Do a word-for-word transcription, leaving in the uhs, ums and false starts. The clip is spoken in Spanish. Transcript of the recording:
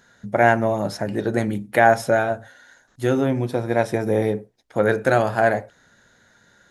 temprano, salir de mi casa. Yo doy muchas gracias de poder trabajar aquí.